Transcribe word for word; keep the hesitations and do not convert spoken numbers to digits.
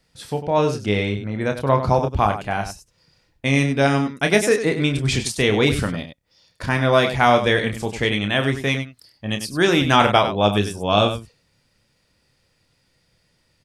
Football is gay. Maybe that's what I'll call the podcast. And um, I guess it, it means we should stay away from it. Kind of like how they're infiltrating in everything. And it's really not about love is love.